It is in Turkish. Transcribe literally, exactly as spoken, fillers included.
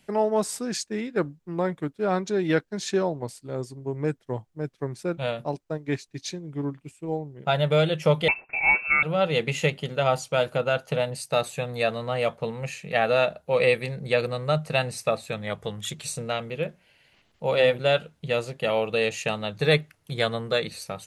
Yakın olması işte iyi de bundan kötü. Ancak yakın şey olması lazım bu metro. Metro misal Evet. alttan geçtiği için gürültüsü olmuyor. Hani böyle çok yer var ya, bir şekilde hasbelkader tren istasyonunun yanına yapılmış ya da o evin yanından tren istasyonu yapılmış, ikisinden biri. O Hmm. evler yazık ya, orada yaşayanlar. Direkt yanında istasyon.